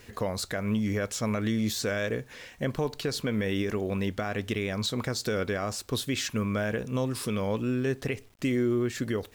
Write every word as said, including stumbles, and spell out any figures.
amerikanska nyhetsanalyser. En podcast med mig, Ronny Berggren, som kan stödjas på swishnummer noll sju noll trettio tjugoåtta